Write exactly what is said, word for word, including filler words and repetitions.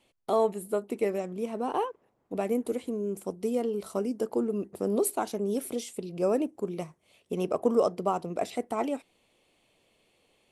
اه بالظبط كده، بتعمليها بقى. وبعدين تروحي مفضيه الخليط ده كله في النص عشان يفرش في الجوانب كلها، يعني يبقى كله قد بعضه، ميبقاش حته عاليه.